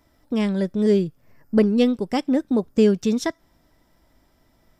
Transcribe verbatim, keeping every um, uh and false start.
nghìn lượt người, bệnh nhân của các nước mục tiêu chính sách.